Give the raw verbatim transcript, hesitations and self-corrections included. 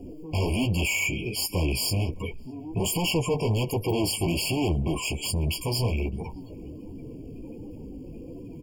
а видящие стали слепы. Услышав это, некоторые из фарисеев, бывших с ним, сказали ему: